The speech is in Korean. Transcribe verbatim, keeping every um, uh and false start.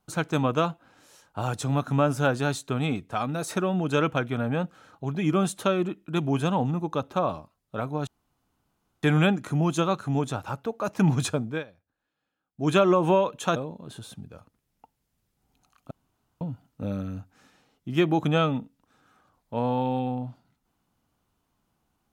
살 때마다 아 정말 그만 사야지 하시더니 다음날 새로운 모자를 발견하면 우리도 이런 스타일의 모자는 없는 것 같아 라고 하시. 제 눈엔 그 모자가 그 모자 다 똑같은 모자인데 모자 러버 찾으셨습니다. 어, 네. 이게 뭐 그냥 어